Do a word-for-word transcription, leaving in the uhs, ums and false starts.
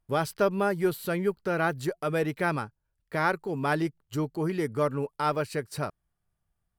वास्तवमा यो संयुक्त राज्य अमेरिकामा कारको मालिक जो कोहीले गर्नु आवश्यक छ।